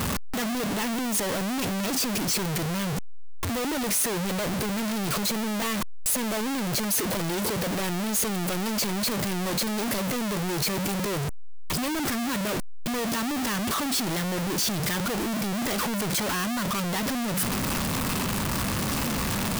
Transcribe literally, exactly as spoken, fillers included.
đặc biệt đã ghi dấu ấn mạnh mẽ trên thị trường Việt Nam. Với một lịch sử hoạt động từ năm hai nghìn không trăm lẻ ba, sàn đấu nằm trong sự quản lý của tập đoàn Mason và nhanh chóng trở thành một trong những cái tên được người chơi tin tưởng. Những năm tháng hoạt động, M tám mươi tám không chỉ là một địa chỉ cá cược uy tín tại khu vực châu Á mà còn đã thâm nhập